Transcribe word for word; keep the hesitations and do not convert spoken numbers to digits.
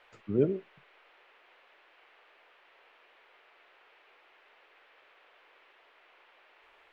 Tıklıyor mu?